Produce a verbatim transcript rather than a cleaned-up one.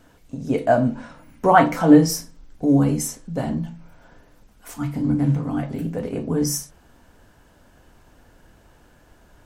um, bright colours always then, if I can remember rightly, but it was